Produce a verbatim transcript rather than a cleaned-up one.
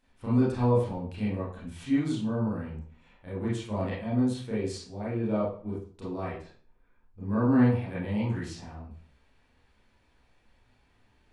From the telephone came a confused murmuring, at which Von Emmen's face lighted up with delight. The murmuring had an angry sound.